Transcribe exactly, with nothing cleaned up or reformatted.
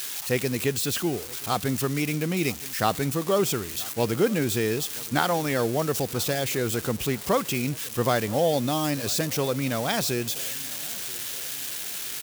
taking the kids to school, hopping from meeting to meeting, shopping for groceries. Well, the good news is, not only are wonderful pistachios a complete protein, providing all nine essential amino acids,